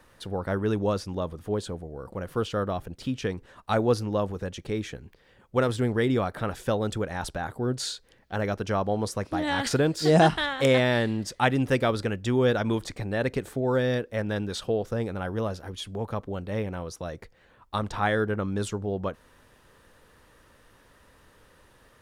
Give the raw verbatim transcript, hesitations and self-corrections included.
work. I really was in love with voiceover work. When I first started off in teaching, I was in love with education. When I was doing radio, I kind of fell into it ass backwards, and I got the job almost like by yeah. accident. Yeah. And I didn't think I was going to do it. I moved to Connecticut for it, and then this whole thing, and then I realized I just woke up one day and I was like, I'm tired and I'm miserable, but